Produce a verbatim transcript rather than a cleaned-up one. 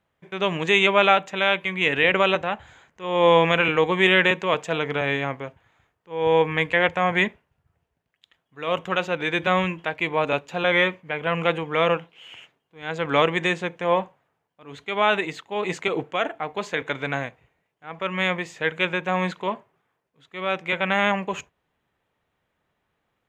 तो, तो मुझे ये वाला अच्छा लगा क्योंकि ये रेड वाला था, तो मेरा लोगो भी रेड है तो अच्छा लग रहा है यहाँ पर। तो मैं क्या करता हूँ, अभी ब्लर थोड़ा सा दे देता हूँ ताकि बहुत अच्छा लगे बैकग्राउंड का जो ब्लर। तो यहाँ से ब्लर भी दे सकते हो, और उसके बाद इसको इसके ऊपर आपको सेट कर देना है। यहाँ पर मैं अभी सेट कर देता हूँ इसको। उसके बाद क्या करना है हमको,